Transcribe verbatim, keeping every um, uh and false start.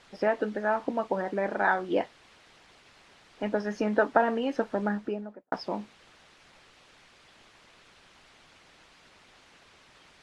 O sea, tú empezabas como a cogerle rabia. Entonces siento, para mí eso fue más bien lo que pasó.